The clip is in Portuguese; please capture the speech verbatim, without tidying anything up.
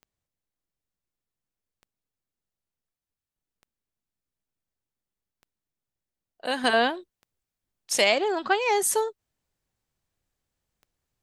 Aham. Sério? Não conheço.